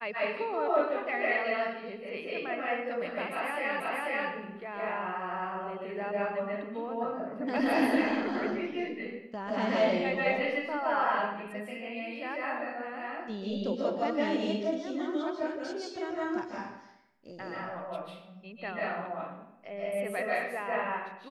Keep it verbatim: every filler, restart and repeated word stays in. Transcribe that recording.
Aí ficou outro caderno dela de receita, mas eu também passei ali, porque a letra da banda é muito boa, não. Tá. Mas deixa eu te falar, você tem aí já, né? Sim, tô com a caneta aqui na mão, já tinha pra anotar. Ah, ótimo. Então, é, você vai precisar